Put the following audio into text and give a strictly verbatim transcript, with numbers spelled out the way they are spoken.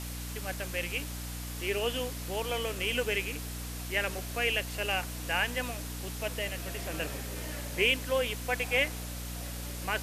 మట్టం పెరిగి ఈరోజు బోర్లలో నీళ్లు పెరిగి ఇలా ముప్పై లక్షల ధాన్యము ఉత్పత్తి అయినటువంటి సందర్భం. దీంట్లో ఇప్పటికే